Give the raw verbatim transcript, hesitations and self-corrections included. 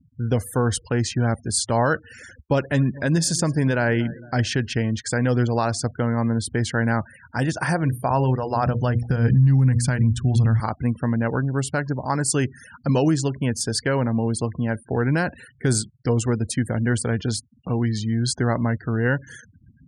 the first place you have to start. But, and, and this is something that I, I should change, because I know there's a lot of stuff going on in the space right now. I just, I haven't followed a lot of like the new and exciting tools that are happening from a networking perspective. Honestly, I'm always looking at Cisco and I'm always looking at Fortinet, because those were the two vendors that I just always used throughout my career.